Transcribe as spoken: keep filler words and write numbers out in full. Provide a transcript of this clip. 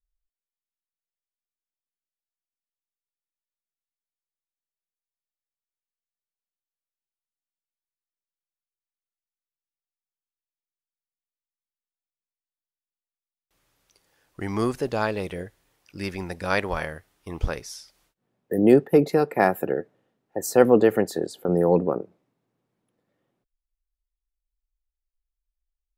Remove the dilator, leaving the guide wire in place. The new pigtail catheter has several differences from the old one.